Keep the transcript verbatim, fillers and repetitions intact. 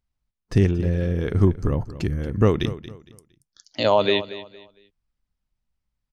till eh, Hooper och eh, Brody. Ja, det